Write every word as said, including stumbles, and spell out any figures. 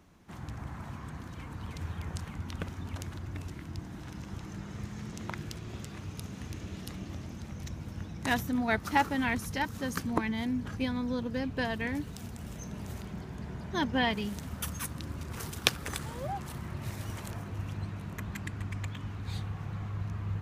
Got some more pep in our step this morning. Feeling a little bit better. Huh, buddy?